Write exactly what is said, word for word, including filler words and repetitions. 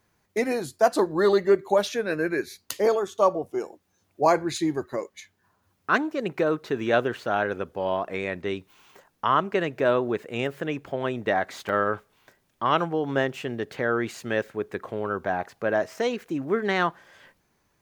It is. That's a really good question, and it is Taylor Stubblefield, wide receiver coach. I'm going to go to the other side of the ball, Andy. I'm going to go with Anthony Poindexter. Honorable mention to Terry Smith with the cornerbacks. But at safety, we're now